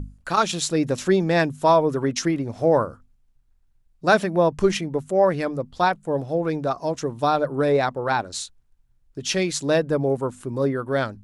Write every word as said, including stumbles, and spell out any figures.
Cautiously, the three men followed the retreating horror, Leffingwell pushing before him the platform holding the ultraviolet ray apparatus. The chase led them over familiar ground.